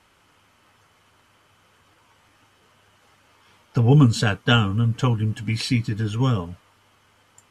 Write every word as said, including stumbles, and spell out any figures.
The woman sat down and told him to be seated as well.